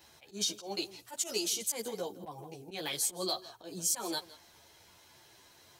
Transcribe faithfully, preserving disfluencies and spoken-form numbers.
一十公里。它这里是再度的往里面来说了，呃，一项呢。